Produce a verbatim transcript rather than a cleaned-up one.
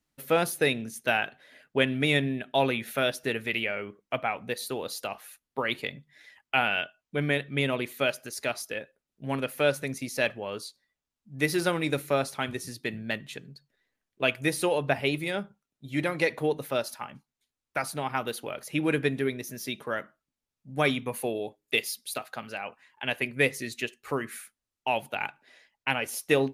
first things that when me and Ollie first did a video about this sort of stuff breaking, uh, when me, me and Ollie first discussed it, one of the first things he said was, this is only the first time this has been mentioned. Like, this sort of behavior, you don't get caught the first time. That's not how this works. He would have been doing this in secret way before this stuff comes out. And I think this is just proof of that. And I still